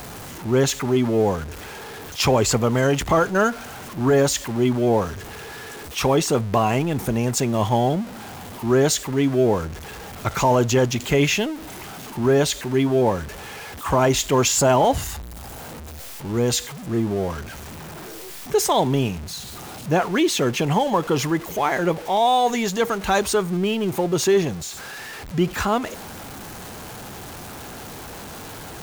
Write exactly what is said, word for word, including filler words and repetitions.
risk reward. Choice of a marriage partner, risk reward. Choice of buying and financing a home, risk reward. A college education, risk reward. Christ or self, risk reward. This all means that research and homework is required of all these different types of meaningful decisions. Become